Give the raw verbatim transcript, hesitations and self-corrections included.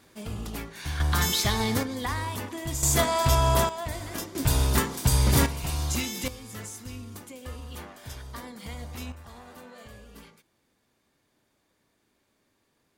I'm shining like the sun. Today's a sweet day. I'm happy all the way.